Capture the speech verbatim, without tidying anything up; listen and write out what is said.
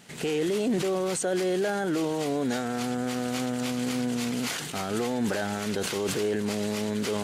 Qué lindo sale la luna, alumbrando todo el mundo.